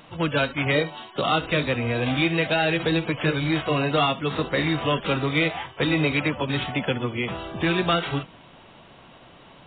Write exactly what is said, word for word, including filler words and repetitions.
हो जाती है तो आप क्या करेंगे? रणवीर ने कहा अरे पहले पिक्चर रिलीज तो होने दो, आप लोग तो पहली फ्लॉप कर दोगे, पहली नेगेटिव पब्लिसिटी कर दोगे, तो ये बात